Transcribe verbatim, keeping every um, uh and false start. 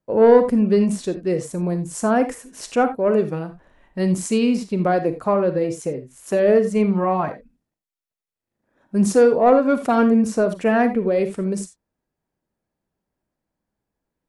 all convinced at this, and when Sikes struck Oliver and seized him by the collar, they said, "Serves him right." And so Oliver found himself dragged away from Mister